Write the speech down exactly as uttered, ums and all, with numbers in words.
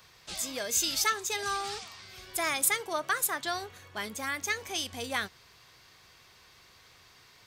机游戏上线喽！在三国巴萨中，玩家将可以培养